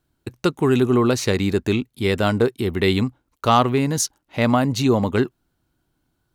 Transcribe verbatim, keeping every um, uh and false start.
രക്തക്കുഴലുകളുള്ള ശരീരത്തിൽ ഏതാണ്ട് എവിടെയും കാവേർനസ് ഹെമാൻജിയോമകൾ.